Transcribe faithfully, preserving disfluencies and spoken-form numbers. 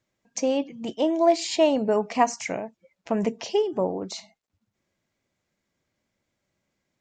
The English Chamber Orchestra from the keyboard.